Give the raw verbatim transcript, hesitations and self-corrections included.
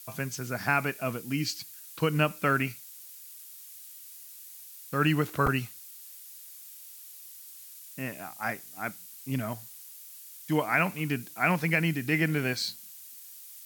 offense has a habit of at least putting up thirty. thirty with Purdy. And I, I, you know, do I don't need to, I don't think I need to dig into this.